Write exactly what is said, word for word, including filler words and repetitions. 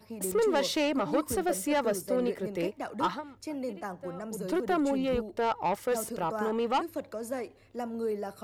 अस्मिन् वर्षे महोत्सवस्य वस्तूनि कृते अहं उद्धृतमूल्ययुक्त ऑफर्स प्राप्नोमि वा?